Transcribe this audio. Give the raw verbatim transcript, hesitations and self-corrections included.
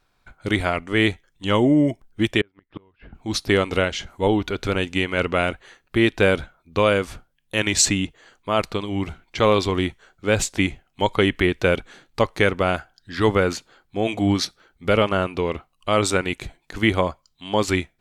Richard V, Nyau, Vitéz Miklós, Huszti András, Vault ötvenegy Gamerbar, Péter, Daev, Enisi, Márton úr, Csalazoli, Veszti, Makai Péter, Takkerbá, Zsovez, Mongúz, Beranándor, Arzenik, Kviha, Mazi,